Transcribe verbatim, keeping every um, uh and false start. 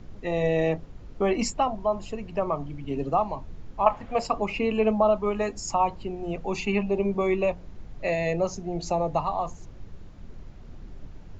e, böyle İstanbul'dan dışarı gidemem gibi gelirdi ama artık mesela o şehirlerin bana böyle sakinliği, o şehirlerin böyle e, nasıl diyeyim sana daha az